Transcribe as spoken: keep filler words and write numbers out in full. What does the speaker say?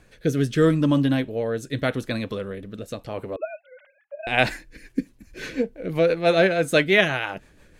Because it was during the Monday Night Wars. Impact was getting obliterated, but let's not talk about that. Uh, but but I, I was like, yeah,